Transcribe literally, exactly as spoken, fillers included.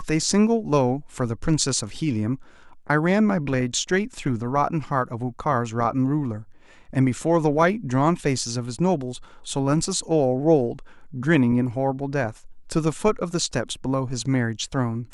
With a single blow for the Princess of Helium, I ran my blade straight through the rotten heart of Ukar's rotten ruler, and before the white, drawn faces of his nobles, Solensis Ol rolled, grinning in horrible death, to the foot of the steps below his marriage throne.